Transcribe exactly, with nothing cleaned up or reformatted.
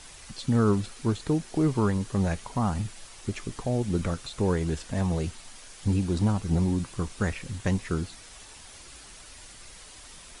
Its nerves were still quivering from that cry, which recalled the dark story of his family, and he was not in the mood for fresh adventures.